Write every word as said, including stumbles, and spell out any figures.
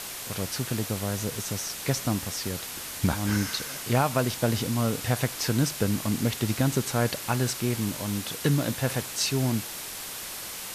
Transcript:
oder zufälligerweise ist das gestern passiert. Na. Und ja, weil ich, weil ich immer Perfektionist bin und möchte die ganze Zeit alles geben und immer in Perfektion.